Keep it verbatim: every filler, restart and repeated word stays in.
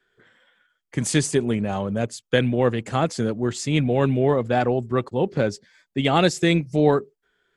consistently now, and that's been more of a constant that we're seeing more and more of that old Brook Lopez. The Giannis thing for